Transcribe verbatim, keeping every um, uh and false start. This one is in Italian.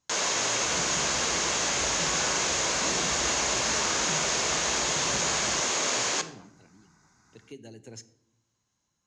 Perché dalle trascrizioni